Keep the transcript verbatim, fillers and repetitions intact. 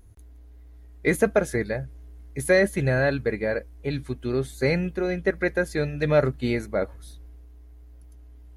Esta parcela está destinada a albergar el futuro Centro de Interpretación de Marroquíes Bajos.